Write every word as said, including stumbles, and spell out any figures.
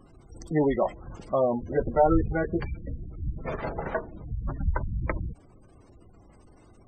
here we go. Um, we got the battery connected.